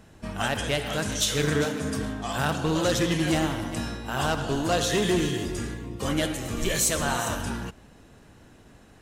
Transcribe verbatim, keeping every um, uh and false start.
Опять как вчера обложили меня, обложили, гонят весело.